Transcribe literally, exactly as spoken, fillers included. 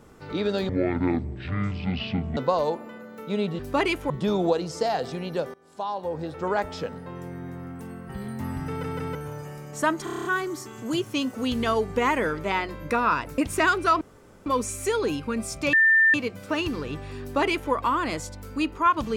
Even though you want to have Jesus in the boat, you need to but if we do what he says. You need to follow his direction. Sometimes we think we know better than God. It sounds almost silly when stated plainly, but if we're honest, we probably